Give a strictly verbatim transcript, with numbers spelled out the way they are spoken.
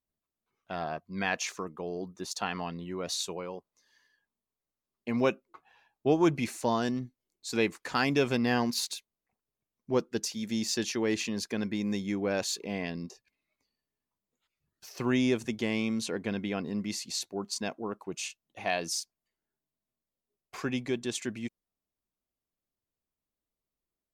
uh, match for gold, this time on U S soil. And what what would be fun, so they've kind of announced what the T V situation is going to be in the U S, and three of the games are going to be on N B C Sports Network, which has pretty good distribution.